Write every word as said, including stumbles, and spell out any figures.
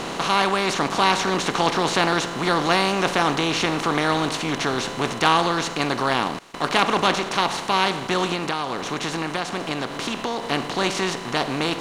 Highways from classrooms to cultural centers, we are laying the foundation for Maryland's futures with dollars in the ground. Our capital budget tops five billion dollars, which is an investment in the people and places that make